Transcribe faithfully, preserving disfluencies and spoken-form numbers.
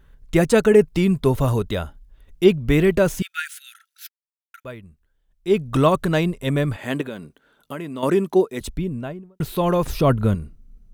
त्याच्याकडे तीन तोफा होत्या, एक Beretta C four striker carbene, एक ग्लॉक नाईन एमएम हँडगन आणि Norinco HP nine one sawed of shotgun.